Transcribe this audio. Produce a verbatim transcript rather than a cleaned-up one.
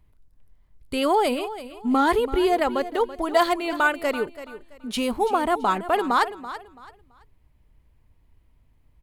તેઓએ મારી પ્રિય રમતનું પુનઃનિર્માણ કર્યું, જે હું મારા બાળપણમાં